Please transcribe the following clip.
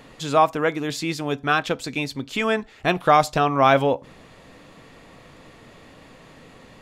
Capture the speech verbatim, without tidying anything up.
Is off the regular season with matchups against MacEwan and crosstown rival